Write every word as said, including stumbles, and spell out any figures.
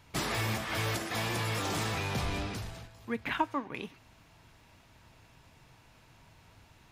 Recovery.